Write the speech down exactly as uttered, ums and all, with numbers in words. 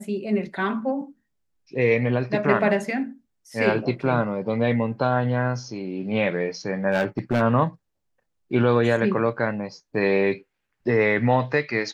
así en el campo, Eh, en el la altiplano. preparación. En el Sí, ok. altiplano es donde hay montañas y nieves en el altiplano. Y luego ya le Sí, colocan este eh, mote, que es